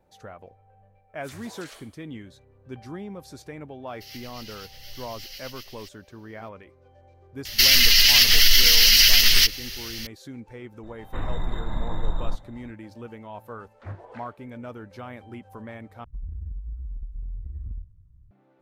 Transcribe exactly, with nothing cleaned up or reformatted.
travel. As research continues, the dream of sustainable life beyond Earth draws ever closer to reality. This blend of carnival thrill and scientific inquiry may soon pave the way for healthier, more robust communities living off Earth, marking another giant leap for mankind.